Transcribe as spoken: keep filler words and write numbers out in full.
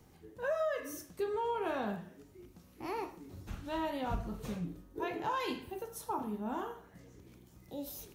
Oh, it's Gamora. Mm. Very odd looking. Oi, oi, paid o torri fo.